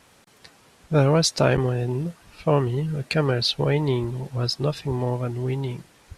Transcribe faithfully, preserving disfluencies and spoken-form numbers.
There was a time when, for me, a camel's whining was nothing more than whining.